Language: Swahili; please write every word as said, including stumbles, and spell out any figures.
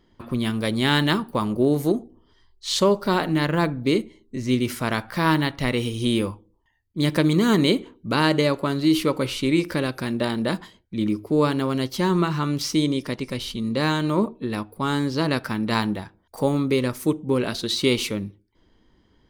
kunyang'anyana kwa nguvu. Soka na rugby zilifarakana tarehe hiyo. Miaka minane baada ya kuanzishwa kwa shirika la kandanda, lilikuwa na wanachama hamsini katika shindano la kwanza la kandanda, Kombe la Football Association.